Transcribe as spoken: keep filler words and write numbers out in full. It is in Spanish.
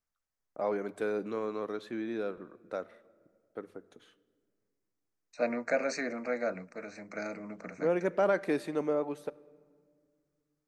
Ah, obviamente no, no recibir y dar, dar. Perfectos. O sea, nunca recibir un regalo, pero siempre dar uno perfecto. Porque para qué si no me va a gustar.